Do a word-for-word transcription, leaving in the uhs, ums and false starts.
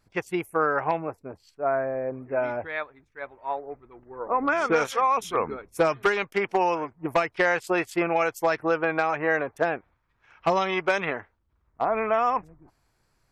advocacy for homelessness, uh, and uh, he's, traveled, he's traveled all over the world. Oh man, so, that's awesome! So bringing people vicariously, seeing what it's like living out here in a tent. How long have you been here? I don't know,